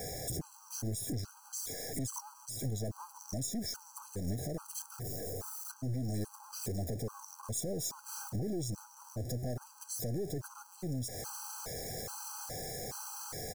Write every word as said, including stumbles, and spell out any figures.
есть уже из носивших хороших, любимые, на которые касался, были знания, топор, советы,